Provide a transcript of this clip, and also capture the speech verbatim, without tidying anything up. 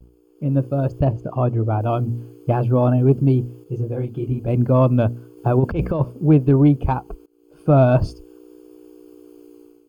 in the first test at Hyderabad. I'm Yaz Rana. With me is a very giddy Ben Gardner. Uh, we'll kick off with the recap first.